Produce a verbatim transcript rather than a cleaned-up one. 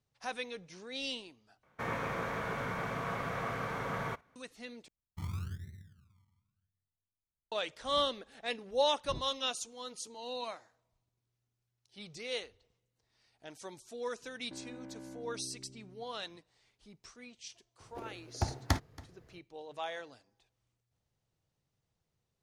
having a dream with him. To come and walk among us once more. He did. And from four thirty-two to four sixty-one, he preached Christ to the people of Ireland.